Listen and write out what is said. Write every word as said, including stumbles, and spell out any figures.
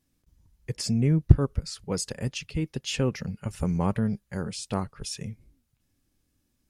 Its new purpose was to educate the children of the modern aristocracy.